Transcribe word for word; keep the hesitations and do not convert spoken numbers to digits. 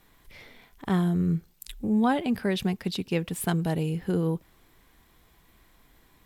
Um, what encouragement could you give to somebody who